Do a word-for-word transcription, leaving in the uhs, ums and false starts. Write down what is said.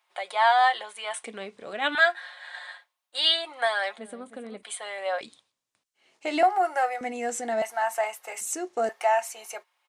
tallada los días que no hay programa. Y nada, empecemos con el episodio de hoy. Hello mundo, bienvenidos una vez más a este su podcast Ciencia